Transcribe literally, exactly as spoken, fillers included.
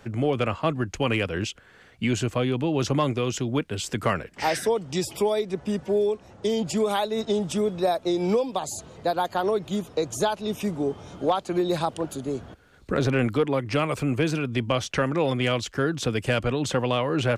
More than one hundred twenty others. Yusuf Ayuba was among those who witnessed the carnage. I saw destroyed people, injured, highly injured, that in numbers that I cannot give exactly figure what really happened today. President Goodluck Jonathan visited the bus terminal on the outskirts of the capital several hours after